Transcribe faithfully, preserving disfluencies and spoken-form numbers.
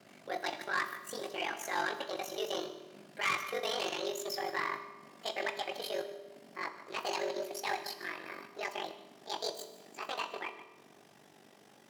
with like cloth seat material. So I'm thinking just using brass tubing and, and use some sort of uh, paper, wet paper tissue uh, method that we would use for stowage on uh, military A F Es. So I think that could work.